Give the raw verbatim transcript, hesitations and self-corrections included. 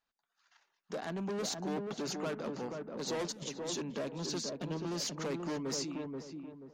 The anomalous scope described above is also used in diagnosing anomalous trichromacy.